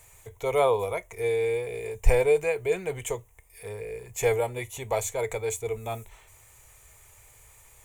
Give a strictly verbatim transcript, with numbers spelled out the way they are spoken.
Doktoral olarak e, T R'de benim de birçok e, çevremdeki başka arkadaşlarımdan